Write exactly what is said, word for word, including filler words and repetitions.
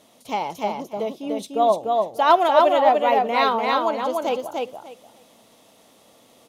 task, task the, the, the huge, huge goal. goal. So I want to so open it up right, right now, and I want to just take, just take